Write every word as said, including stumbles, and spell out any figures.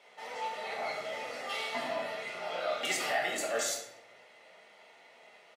These patties are